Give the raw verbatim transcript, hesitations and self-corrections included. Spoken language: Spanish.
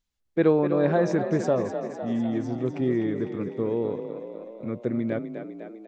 pero no deja de ser pesado y eso es lo que de pronto no termina